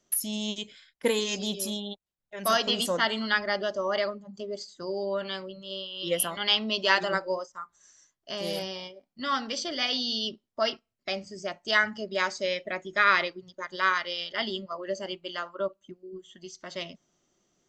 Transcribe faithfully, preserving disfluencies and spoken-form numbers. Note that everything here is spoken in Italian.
crediti, è un Poi sacco di devi stare soldi. in una graduatoria con tante persone, Sì, quindi non è esatto. immediata la cosa. Sì. Eh, no, invece lei, poi penso se a te anche piace praticare, quindi parlare la lingua, quello sarebbe il lavoro più soddisfacente.